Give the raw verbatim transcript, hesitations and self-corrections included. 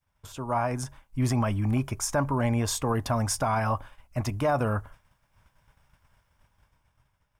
rides using my unique extemporaneous storytelling style, and together